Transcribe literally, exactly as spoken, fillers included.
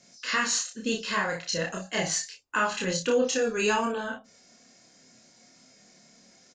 cast the character of Esk after his daughter Rihanna